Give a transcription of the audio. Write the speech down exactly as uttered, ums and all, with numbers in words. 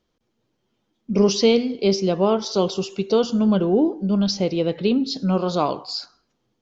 Russell és llavors el sospitós número u d'una sèrie de crims no resolts.